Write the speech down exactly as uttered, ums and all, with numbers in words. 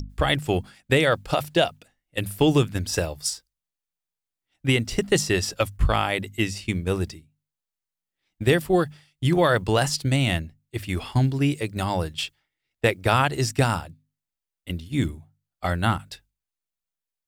Prideful, they are puffed up and full of themselves. The antithesis of pride is humility. Therefore, you are a blessed man if you humbly acknowledge that God is God and you are not.